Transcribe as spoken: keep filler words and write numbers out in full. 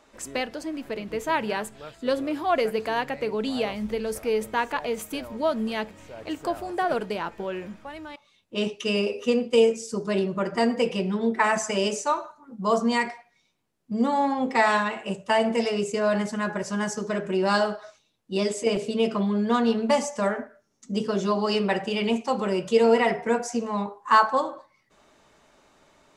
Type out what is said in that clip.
Expertos en diferentes áreas, los mejores de cada categoría, entre los que destaca Steve Wozniak, el cofundador de Apple. Es que gente súper importante que nunca hace eso. Wozniak nunca está en televisión, es una persona súper privado y él se define como un non-investor. Dijo, yo voy a invertir en esto porque quiero ver al próximo Apple.